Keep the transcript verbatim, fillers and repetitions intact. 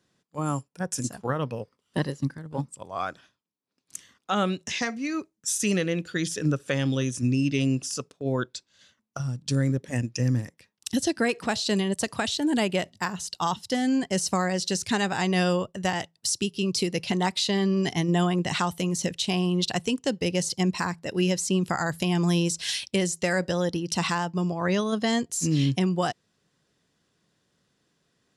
Wow, that's incredible. So, that is incredible. That's a lot. Um, have you seen an increase in the families needing support uh, during the pandemic? That's a great question. And it's a question that I get asked often as far as just kind of, I know that speaking to the connection and knowing that how things have changed, I think the biggest impact that we have seen for our families is their ability to have memorial events mm. and what